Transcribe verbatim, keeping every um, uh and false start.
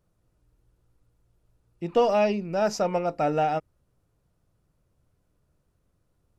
Ito ay nasa mga talaang